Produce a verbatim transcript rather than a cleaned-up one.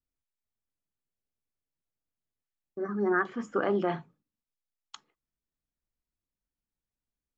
يا لهوي، انا عارفه السؤال ده.